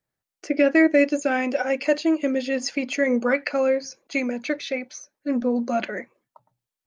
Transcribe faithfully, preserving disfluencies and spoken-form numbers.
Together they designed eye-catching images featuring bright colors, geometric shapes, and bold lettering.